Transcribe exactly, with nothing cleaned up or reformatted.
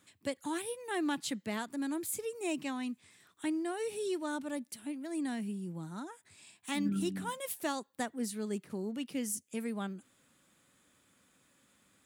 But I didn't know much about them, and I'm sitting there going, I know who you are, but I don't really know who you are. And mm. he kind of felt that was really cool because everyone